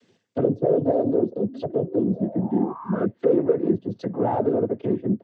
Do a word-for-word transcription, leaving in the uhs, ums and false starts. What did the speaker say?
But it's really, there's so much things you can do. My favorite is just to grab a notification